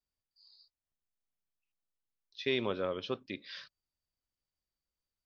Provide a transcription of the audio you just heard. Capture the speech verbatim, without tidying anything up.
সেই মজা হবে সত্যি।